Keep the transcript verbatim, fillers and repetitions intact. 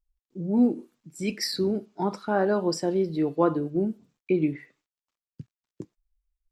Wu Zixu entra alors au service du roi de Wu, élu.